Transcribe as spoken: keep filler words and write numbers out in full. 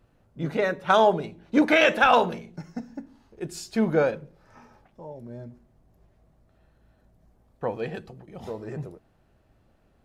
You can't tell me. You can't tell me. It's too good. Oh, man. Bro, they hit the wheel. Bro, they hit the wheel.